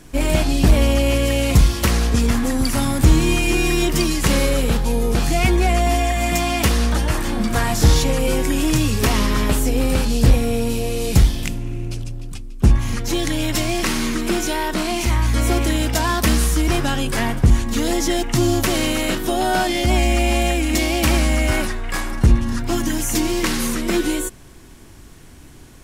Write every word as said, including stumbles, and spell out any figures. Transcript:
Ils nous ont divisés pour régner. Ma chérie a saigné. J'ai rêvé que j'avais sauté par-dessus les barricades, que je pouvais voler au-dessus des